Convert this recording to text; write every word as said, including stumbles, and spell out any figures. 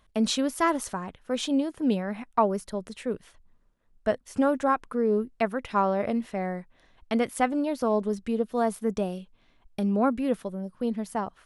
and she was satisfied, for she knew the mirror always told the truth. But Snowdrop grew ever taller and fairer, and at seven years old was beautiful as the day, and more beautiful than the queen herself.